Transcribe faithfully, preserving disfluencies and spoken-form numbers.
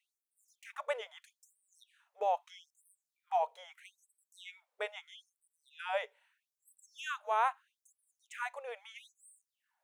แกก็เป็นอย่างนี้ทุกบอกกี่บอกกี่ครั้งยังเป็นอย่างนี้เลยเลือกวะผู้ชายคนอื่นมี